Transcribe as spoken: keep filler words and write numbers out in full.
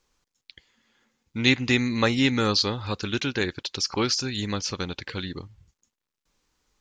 Neben dem Maillet Mörser hatte Little David das größte jemals verwendete Kaliber.